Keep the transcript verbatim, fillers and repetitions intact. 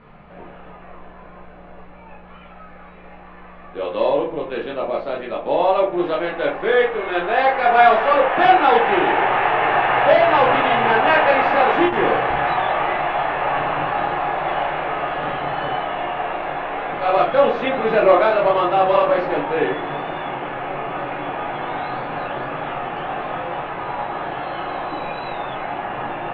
Deodoro protegendo a passagem da bola, o cruzamento é feito, o Neneca vai ao solo, pênalti! Pênalti de Neneca e Serginho. Estava tão simples a jogada para mandar a bola para escanteio.